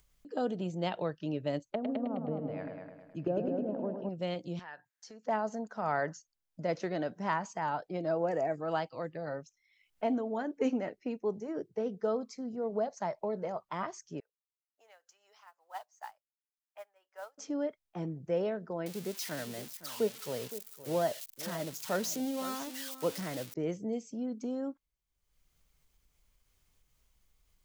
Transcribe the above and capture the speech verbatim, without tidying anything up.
go to these networking events, and we've all been there. You go to a networking event, you have two thousand cards that you're going to pass out, you know, whatever, like hors d'oeuvres. And the one thing that people do, they go to your website, or they'll ask you, you know, do you have a website? And they go to it, and they are going to determine quickly what kind of person you are, what kind of business you do.